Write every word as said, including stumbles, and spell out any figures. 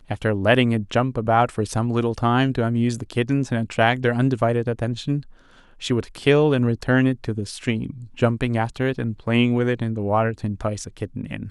After letting it jump about for some little time to amuse the kittens and attract their undivided attention, she would kill and return it to the stream, jumping after it and playing with it in the water to entice a kitten in.